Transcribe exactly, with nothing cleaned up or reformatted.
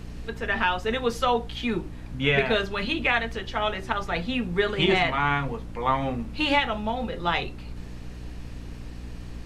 to the house, and it was so cute. Yeah. Because when he got into Charlie's house, like he really his had his mind was blown. He had a moment like